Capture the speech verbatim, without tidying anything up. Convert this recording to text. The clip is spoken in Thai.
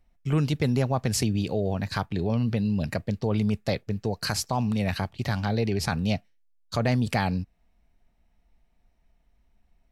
รุ่นที่เป็นเรียกว่าเป็น ซี วี โอ นะครับหรือว่ามันเป็นเหมือนกับเป็นตัว Limited เป็นตัว Custom เนี่ยนะครับที่ทาง Harley Davidson เนี่ยเขาได้มีการ